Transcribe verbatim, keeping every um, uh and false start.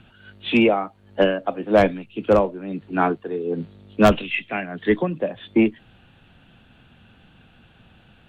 sia eh, a Betlemme che però ovviamente in altre, in altre città, in altri contesti.